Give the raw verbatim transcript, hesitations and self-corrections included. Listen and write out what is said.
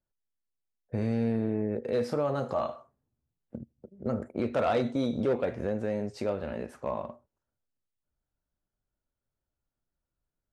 えー、え、それはなんか、なんか言ったら アイティー 業界って全然違うじゃないですか。